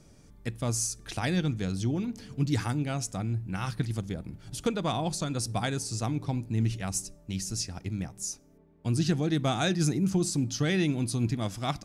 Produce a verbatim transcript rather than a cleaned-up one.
etwas kleineren Versionen und die Hangars dann nachgeliefert werden. Es könnte aber auch sein, dass beides zusammenkommt, nämlich erst nächstes Jahr im März. Und sicher wollt ihr bei all diesen Infos zum Trading und zum Thema Fracht